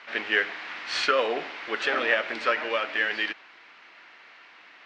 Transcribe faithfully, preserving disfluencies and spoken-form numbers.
in here. So what generally happens, I go out there and they